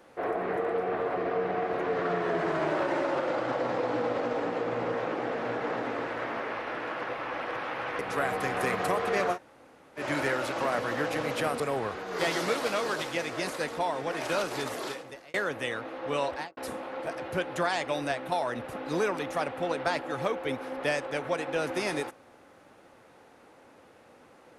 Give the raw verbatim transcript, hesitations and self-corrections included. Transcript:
Drafting thing. Talk to me about what to do there as a driver. You're Jimmie Johnson over. Yeah, you're moving over to get against that car. What it does is the, the air there will act, uh, put drag on that car and literally try to pull it back. You're hoping that, that what it does then, it